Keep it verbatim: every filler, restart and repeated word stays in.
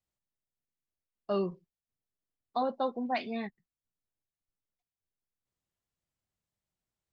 Ừ. Ôi tôi cũng vậy nha.